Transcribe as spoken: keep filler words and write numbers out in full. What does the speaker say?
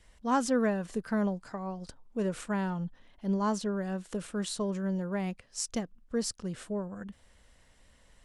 "Lazarev," the colonel called with a frown, and Lazarev, the first soldier in the rank, stepped briskly forward.